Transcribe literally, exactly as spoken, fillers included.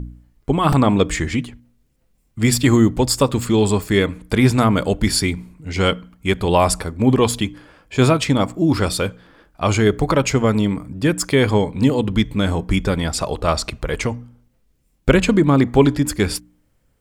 Pomáha nám lepšie žiť? Vystihujú podstatu filozofie tri známe opisy, že je to láska k múdrosti, že začína v úžase a že je pokračovaním detského, neodbytného pýtania sa otázky prečo? Prečo by mali politické